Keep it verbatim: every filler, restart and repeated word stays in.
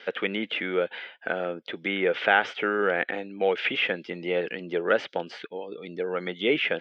that we need to uh, uh, to be uh, faster and more efficient in the in the response or in the remediation.